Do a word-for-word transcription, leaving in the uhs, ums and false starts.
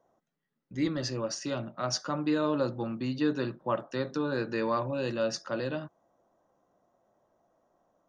Dime, Sebastián, ¿has cambiado las bombillas del cuarteto de debajo de la escalera?